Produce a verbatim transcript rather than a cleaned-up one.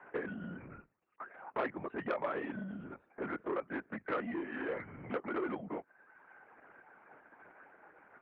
el... Ay, ¿cómo se llama? El, el restaurante de esta calle, la Playa del Hongo.